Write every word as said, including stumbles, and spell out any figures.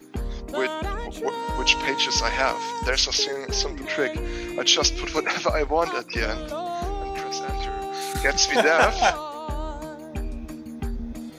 with which pages I have. There's a simple trick. I just put whatever I want at the end and press enter. Gets me dev.